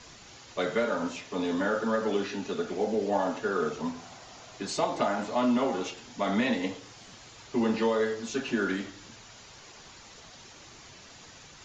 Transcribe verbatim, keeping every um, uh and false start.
by veterans from the American Revolution to the global war on terrorism is sometimes unnoticed by many who enjoy the security